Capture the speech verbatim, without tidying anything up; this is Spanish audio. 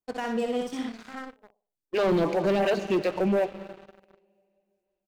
también le echan algo. No, no, porque el arroz frito como